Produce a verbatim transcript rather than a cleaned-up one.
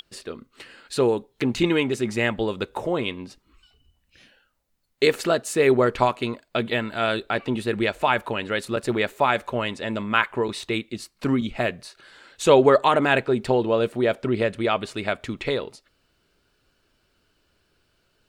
system. So continuing this example of the coins, if let's say we're talking again, uh, I think you said we have five coins, right? So let's say we have five coins and the macro state is three heads. So we're automatically told, well, if we have three heads, we obviously have two tails.